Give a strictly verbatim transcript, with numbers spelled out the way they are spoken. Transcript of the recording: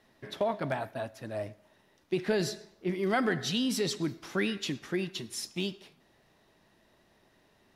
talk about that today. Because if you remember, Jesus would preach and preach and speak.